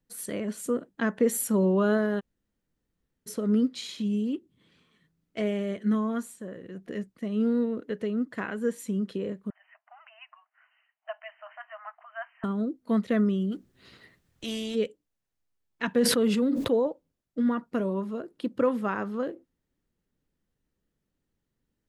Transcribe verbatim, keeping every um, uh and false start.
Acesso a pessoa, a pessoa mentir. É, nossa, eu, eu tenho, eu tenho um caso assim que aconteceu comigo, da pessoa fazer uma acusação contra mim e a pessoa juntou uma prova que provava